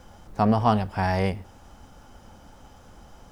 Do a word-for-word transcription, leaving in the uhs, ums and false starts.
ซ้อมละครกับใคร